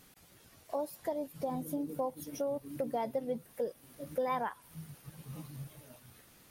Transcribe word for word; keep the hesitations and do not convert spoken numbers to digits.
Oscar is dancing foxtrot together with Clara.